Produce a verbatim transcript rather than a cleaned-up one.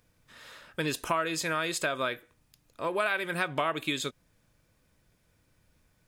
I mean, these parties, you know, I used to have like, oh, why not even have barbecues with